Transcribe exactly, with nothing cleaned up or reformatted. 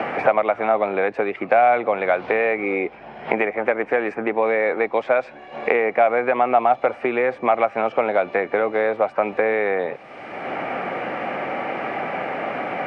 está más relacionado con el derecho digital, con Legaltech y inteligencia artificial y este tipo de, de cosas, eh, cada vez demanda más perfiles más relacionados con Legaltech. Creo que es bastante